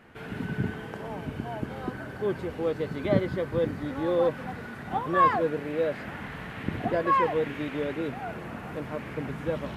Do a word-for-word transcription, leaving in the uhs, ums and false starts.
خوتي خواتاتي كاع اللي شافوا هذا الفيديو، الناس بهذا الرياش كاع اللي شافوا هذا الفيديو هذه كنحبكم بزاف.